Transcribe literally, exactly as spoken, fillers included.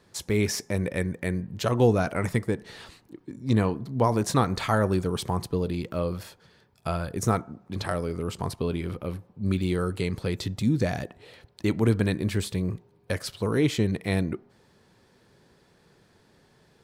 space and and and juggle that. And I think that, you know, while it's not entirely the responsibility of uh, it's not entirely the responsibility of, of media or gameplay to do that, it would have been an interesting exploration. And